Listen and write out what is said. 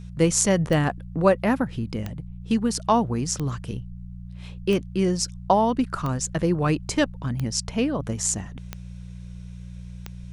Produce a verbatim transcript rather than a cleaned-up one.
They said that whatever he did, he was always lucky. It is all because of a white tip on his tail, they said.